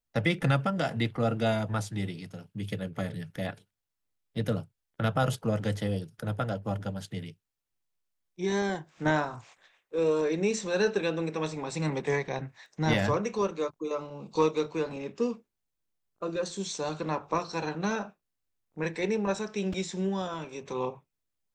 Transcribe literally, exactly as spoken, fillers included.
Tapi kenapa nggak di keluarga Mas sendiri gitu loh, bikin empire-nya kayak itu loh. Kenapa harus keluarga cewek gitu? Kenapa nggak keluarga Mas sendiri? Iya, nah eh, ini sebenarnya tergantung kita masing-masing kan B T W kan. Nah, Iya. soalnya di keluarga aku yang keluarga aku yang ini tuh agak susah. Kenapa? Karena mereka ini merasa tinggi semua gitu loh.